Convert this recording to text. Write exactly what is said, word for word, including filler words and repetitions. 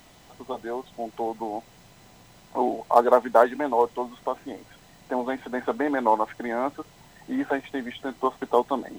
graças a Deus, com todo o, a gravidade menor de todos os pacientes. Temos uma incidência bem menor nas crianças, e isso a gente tem visto dentro do hospital também.